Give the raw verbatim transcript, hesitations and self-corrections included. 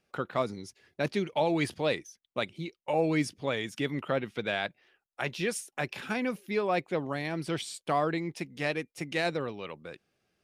Kirk Cousins. That dude always plays. Like, he always plays. Give him credit for that. I just, I kind of feel like the Rams are starting to get it together a little bit.